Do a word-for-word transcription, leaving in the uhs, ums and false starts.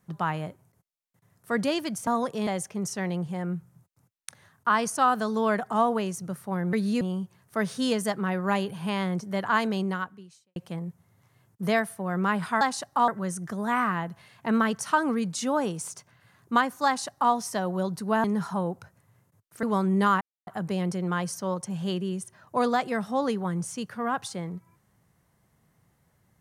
by it. For David says concerning him, I saw the Lord always before me, for he is at my right hand, that I may not be shaken. Therefore, my heart was glad, and my tongue rejoiced. My flesh also will dwell in hope, for you will not abandon my soul to Hades, or let your Holy One see corruption.